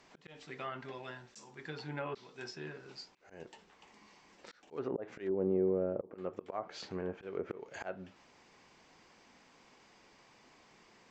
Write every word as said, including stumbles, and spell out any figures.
potentially gone to a landfill, because who knows what this is. Right. What was it like for you when you uh, opened up the box? I mean, if it, if it had